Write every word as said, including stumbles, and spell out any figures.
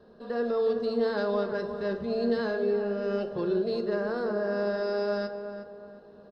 موتها وبث فيها من كل داء